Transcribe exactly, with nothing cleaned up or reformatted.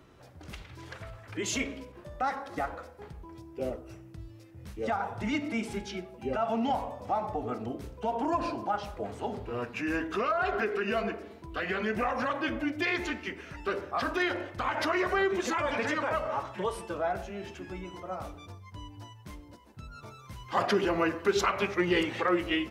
Пиши. Так як? Так. Я, я дві тисячі я... давно вам повернув, то прошу ваш позов. Та чекайте, та я не... Та я не брав жодних дві тисячі. Та а... що ти... Та що я маю писати, що я брав? А хто стверджує, що ви їх брали? А що я маю писати, що я їх брав?